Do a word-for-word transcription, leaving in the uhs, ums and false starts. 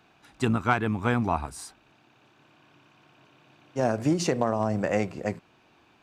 Dina gairim gain lahas. Yeah, vi sé mar aim ag ag